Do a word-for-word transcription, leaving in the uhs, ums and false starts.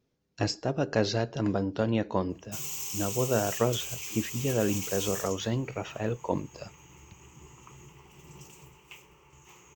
Estava casat amb Antònia Compte, neboda de Rosa i filla de l'impressor reusenc Rafael Compte.